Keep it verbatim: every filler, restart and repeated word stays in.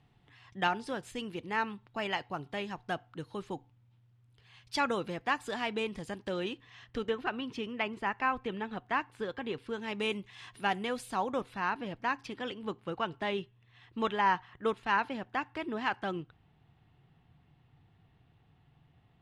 Đón du học sinh Việt Nam quay lại Quảng Tây học tập được khôi phục. Trao đổi về hợp tác giữa hai bên thời gian tới, Thủ tướng Phạm Minh Chính đánh giá cao tiềm năng hợp tác giữa các địa phương hai bên và nêu sáu đột phá về hợp tác trên các lĩnh vực với Quảng Tây. Một là đột phá về hợp tác kết nối hạ tầng,